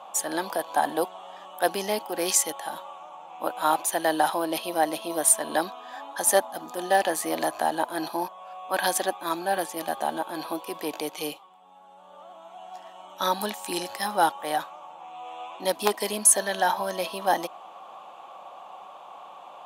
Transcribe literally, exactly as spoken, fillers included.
वसल्लम का ताल्लुक़ कबीला कुरैश से था और आप सल्लल्लाहु अलैहि वसल्लम हज़रत अब्दुल्ला रज़ी अल्लाह ताला अन्हु और हज़रत आमना रज़ी अल्लाह ताला अन्हु के बेटे थे। आमुल फील का वाक़या। नबी करीम सल्लल्लाहु अलैहि